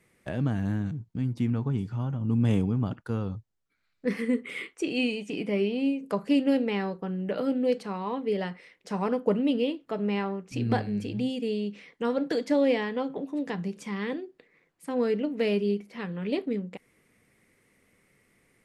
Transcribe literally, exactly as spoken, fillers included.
Dễ mà, mấy con chim đâu có gì khó đâu, nuôi mèo mới mệt cơ. chị chị thấy có khi nuôi mèo còn đỡ hơn nuôi chó, vì là chó nó quấn mình ấy, còn mèo chị bận chị Ừm, đi thì nó vẫn tự chơi à, nó cũng không cảm thấy chán, xong rồi lúc về thì thoảng nó liếc mình một cái.